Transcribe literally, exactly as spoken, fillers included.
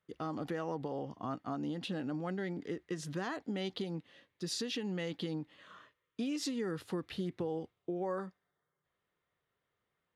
um, available on, on the internet. And I'm wondering, is that making decision-making easier for people or